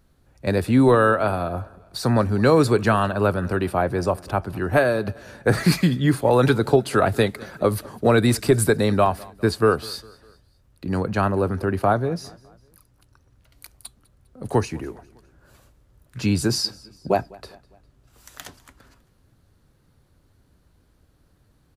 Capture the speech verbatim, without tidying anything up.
And if you are uh, someone who knows what John eleven thirty-five is off the top of your head, you fall into the culture, I think, of one of these kids that named off this verse. Do you know what John eleven thirty-five is? Of course you do. Jesus wept.